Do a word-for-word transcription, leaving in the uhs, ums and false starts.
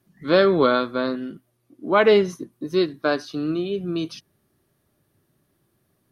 Very well, then. What is it that you need me to do?